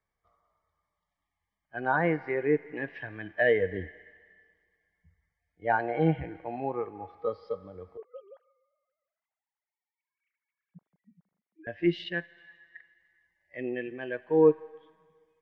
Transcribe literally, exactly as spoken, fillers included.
أنا عايز يا ريت نفهم الآية دي، يعني إيه الأمور المختصة بملكوت الله؟ مفيش شك إن الملكوت